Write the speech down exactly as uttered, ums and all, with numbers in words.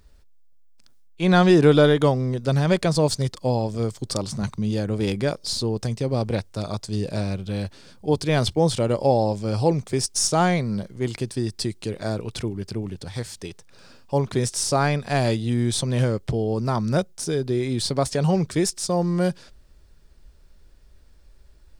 Innan vi rullar igång den här veckans avsnitt av Futsalsnack med Gerd och Vega så tänkte jag bara berätta att vi är eh, återigen sponsrade av Holmqvist Sign, vilket vi tycker är otroligt roligt och häftigt. Holmqvist Sign är ju, som ni hör på namnet, det är ju Sebastian Holmqvist som